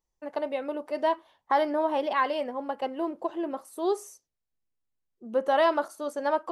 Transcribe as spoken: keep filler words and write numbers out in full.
كانوا بيعملوا كده، هل ان هو هيليق عليه ان هم كان لهم كحل مخصوص بطريقه مخصوص، انما الكحل